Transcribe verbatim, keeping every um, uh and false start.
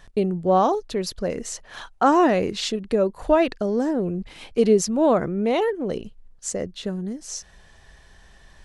In Walter's place, I should go quite alone. It is more manly, said Jonas.